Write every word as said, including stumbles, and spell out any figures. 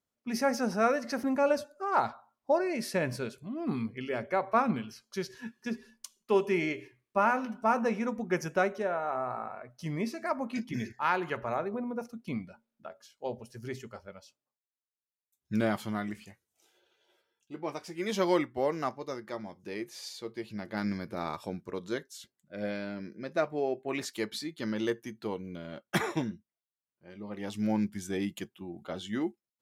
πλησιάζει τα σαράντα και ξαφνικά λες, α, ωραία οι sensors, μμμ, ηλιακά panels. Ξέρεις, ξέρεις, το ότι πάντα γύρω από γκατζετάκια κινείσαι, κάπου εκεί κινείσαι. Άλλη για παράδειγμα είναι με τα αυτοκίνητα. Εντάξει, όπως τη βρίσκει ο καθένας. Ναι, αυτό είναι αλήθεια. Λοιπόν, θα ξεκινήσω εγώ λοιπόν να πω τα δικά μου updates, ό,τι έχει να κάνει με τα home projects. Ε, μετά από πολλή σκέψη και μελέτη των ε, λογαριασμών της ΔΕΗ και του γκαζιού,